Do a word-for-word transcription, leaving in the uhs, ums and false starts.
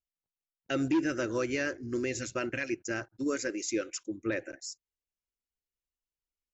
En vida de Goya només es van realitzar dues edicions completes.